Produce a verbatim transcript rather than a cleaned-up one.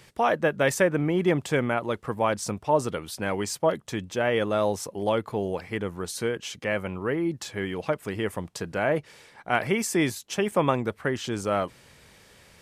Despite that, they say the medium-term outlook provides some positives. Now, we spoke to J L L's local head of research, Gavin Reid, who you'll hopefully hear from today. Uh, he says chief among the pressures are